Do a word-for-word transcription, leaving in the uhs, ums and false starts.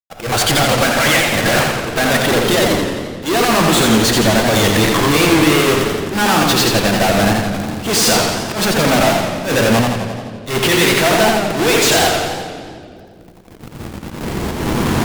che maschivano per proiettile, però, dipende a chi lo chiedi. Io non ho bisogno di schivare proiettili, quindi non ho necessità di andarmene. Chissà, forse tornerò, vedremo. E che vi ricorda? Witcher!